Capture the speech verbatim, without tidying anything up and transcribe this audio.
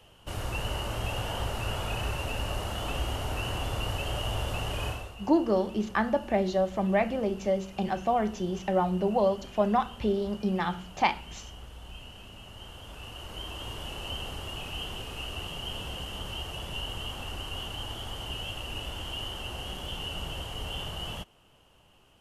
Google is under pressure from regulators and authorities around the world for not paying enough tax.